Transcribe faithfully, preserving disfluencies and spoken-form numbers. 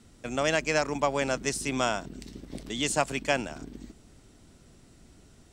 Novena queda rumba buena, décima, belleza africana.